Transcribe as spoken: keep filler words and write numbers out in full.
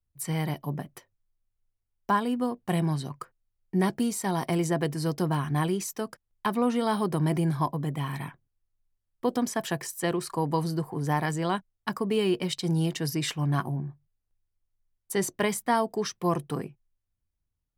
dcére obed. Palivo pre mozog. Napísala Elizabeth Zotová na lístok a vložila ho do Medinho obedára. Potom sa však s ceruskou vo vzduchu zarazila, ako by jej ešte niečo zišlo na um. Cez prestávku športuj.